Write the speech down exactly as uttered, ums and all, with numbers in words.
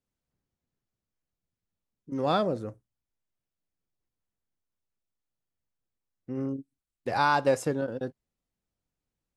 No Amazon? Hum. Ah, deve ser.